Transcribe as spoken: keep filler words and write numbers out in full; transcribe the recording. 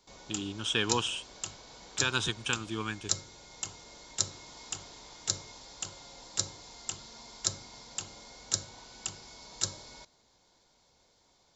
Y no sé, vos, ¿qué estás escuchando últimamente?